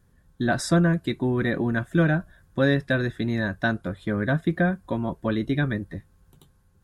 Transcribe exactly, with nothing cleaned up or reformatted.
La zona que cubre una flora puede estar definida tanto geográfica como políticamente.